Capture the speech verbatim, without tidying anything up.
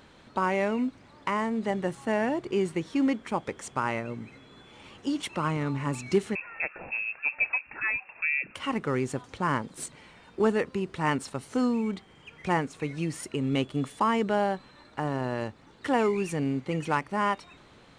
biome, and then the third is the humid tropics biome. Each biome has different categories of plants, whether it be plants for food, plants for use in making fiber, uh, clothes and things like that,